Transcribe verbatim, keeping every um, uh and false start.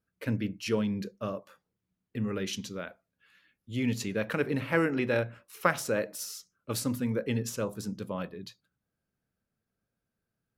can be joined up in relation to that unity. They're kind of inherently, they're facets of something that in itself isn't divided.